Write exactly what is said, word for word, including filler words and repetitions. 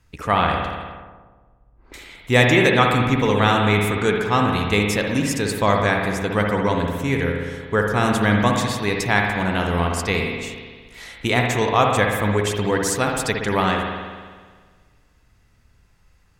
He cried. The idea that knocking people around made for good comedy dates at least as far back as the Greco-Roman theater, where clowns rambunctiously attacked one another on stage. The actual object from which the word slapstick derived